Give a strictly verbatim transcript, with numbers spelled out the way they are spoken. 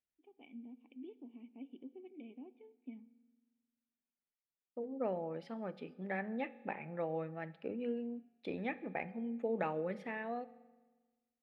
Các bạn đã phải biết và phải phải hiểu cái vấn đề đó chứ nhỉ? Đúng rồi, xong rồi chị cũng đã nhắc bạn rồi mà, kiểu như, chị nhắc mà bạn không vô đầu hay sao á.